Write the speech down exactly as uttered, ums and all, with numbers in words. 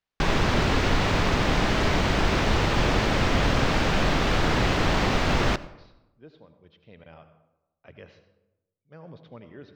This one, which came out, I guess, almost twenty years ago.